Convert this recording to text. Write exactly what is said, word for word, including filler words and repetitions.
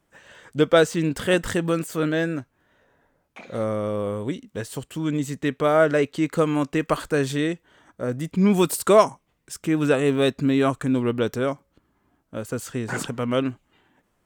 de passer une très très bonne semaine. Euh, oui, bah surtout n'hésitez pas à liker, commenter, partager. Euh, dites-nous votre score. Est-ce que vous arrivez à être meilleur que nos blablateurs? euh, ça, serait, ça serait pas mal.